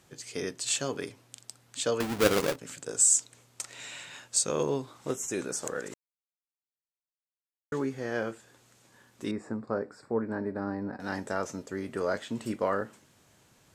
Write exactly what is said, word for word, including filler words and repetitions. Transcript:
dedicated to Shelby. Shelby, you better love me for this. So let's do this already. Here we have the Simplex forty ninety-nine nine thousand three dual action T-bar.